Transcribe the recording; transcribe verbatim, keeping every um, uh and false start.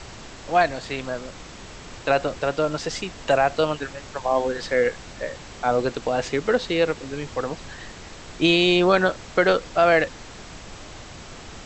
Bueno, sí, me, me- trato, trato, no sé si trato de mantenerme informado, puede ser eh, algo que te pueda decir, pero sí, de repente me informo. Y bueno, pero a ver,